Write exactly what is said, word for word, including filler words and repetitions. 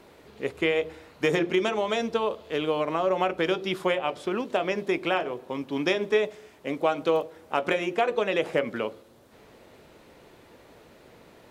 es que desde el primer momento el gobernador Omar Perotti fue absolutamente claro, contundente en cuanto a predicar con el ejemplo.